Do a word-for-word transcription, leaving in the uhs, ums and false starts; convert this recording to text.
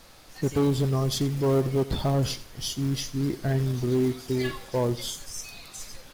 It is a noisy bird with harsh "swee-swee" and breakthrough calls.